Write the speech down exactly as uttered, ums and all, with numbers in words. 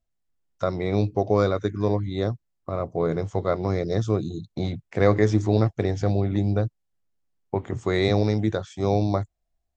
también un poco de la tecnología para poder enfocarnos en eso y, y creo que sí fue una experiencia muy linda porque fue una invitación más